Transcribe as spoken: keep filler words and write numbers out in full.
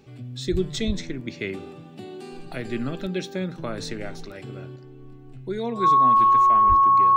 She would change her behavior. I did not understand why she reacts like that. We always wanted a family together.